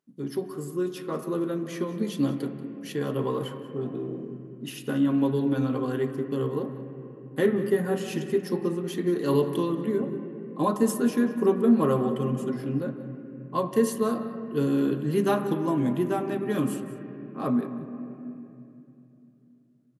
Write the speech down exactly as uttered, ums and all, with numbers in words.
Böyle çok hızlı çıkartılabilen bir şey olduğu için artık şey arabalar, böyle içten yanmalı olmayan arabalar, elektrikli arabalar. Her ülke, her şirket çok hızlı bir şekilde adapte olabiliyor. Ama Tesla şöyle bir problem var abi otonom sürüşünde. Abi Tesla e, lidar kullanmıyor. Lidar ne biliyor musun? Abi